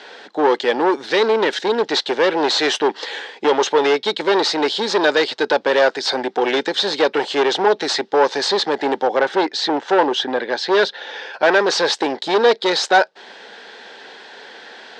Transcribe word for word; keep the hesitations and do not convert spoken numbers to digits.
Ωκεανού δεν είναι ευθύνη της κυβέρνησής του. Η ομοσπονδιακή κυβέρνηση συνεχίζει να δέχεται τα περαία της αντιπολίτευσης για τον χειρισμό της υπόθεσης με την υπογραφή συμφώνου συνεργασίας ανάμεσα στην Κίνα και στα